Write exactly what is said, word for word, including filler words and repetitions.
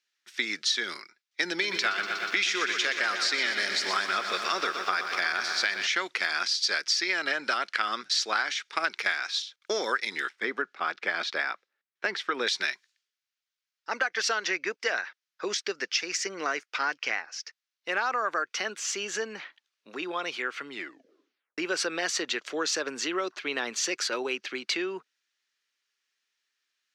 feed soon. In the meantime, be sure to check out C N N's lineup of other podcasts and showcasts at cnn.com slash podcasts or in your favorite podcast app. Thanks for listening. I'm Doctor Sanjay Gupta, host of the Chasing Life podcast. In honor of our tenth season, we want to hear from you. Leave us a message at four seven zero, three nine six, zero eight three two